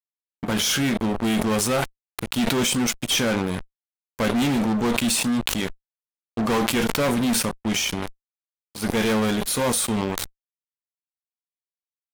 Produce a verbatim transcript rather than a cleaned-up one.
Большие голубые глаза, какие-то очень уж печальные. Под ними глубокие синяки. Уголки рта вниз опущены. Загорелое лицо осунулось.